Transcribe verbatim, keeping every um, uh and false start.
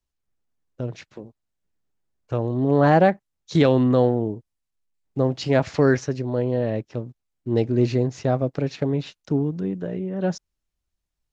Então, tipo, então não era que eu não não tinha força de manhã, é que eu negligenciava praticamente tudo e daí era.